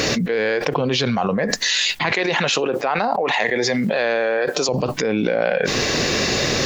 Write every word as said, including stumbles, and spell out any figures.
بتكنولوجيا المعلومات. حكى لي احنا الشغل بتاعنا اول حاجه لازم تظبط